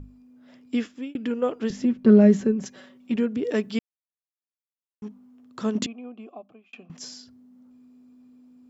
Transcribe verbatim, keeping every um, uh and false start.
If we do not receive the license, it would be again continue the operations.